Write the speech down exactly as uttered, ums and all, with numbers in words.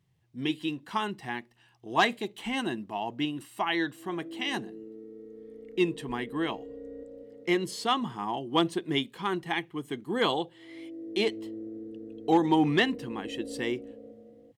making contact like a cannonball being fired from a cannon into my grill. And somehow, once it made contact with the grill, it, or momentum I should say,